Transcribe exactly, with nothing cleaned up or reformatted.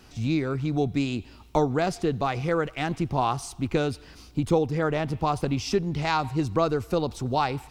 year, he will be arrested by Herod Antipas because he told Herod Antipas that he shouldn't have his brother Philip's wife.